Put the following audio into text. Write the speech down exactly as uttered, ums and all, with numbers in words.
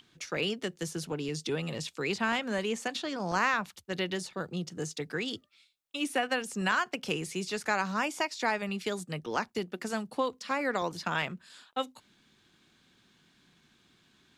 trade that this is what he is doing in his free time, and that he essentially laughed that it has hurt me to this degree. He said that it's not the case. He's just got a high sex drive and he feels neglected because I'm, quote, tired all the time. Of